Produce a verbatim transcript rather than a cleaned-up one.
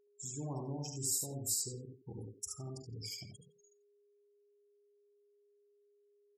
disons un ange descend du ciel pour étreindre le chanteur.